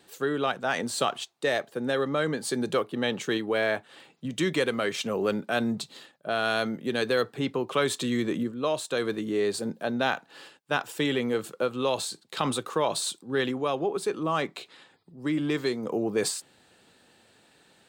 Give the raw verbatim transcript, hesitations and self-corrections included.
through like that in such depth. And there are moments in the documentary where you do get emotional, and and um, you know, there are people close to you that you've lost over the years, and and that that feeling of of loss comes across really well. What was it like reliving all this?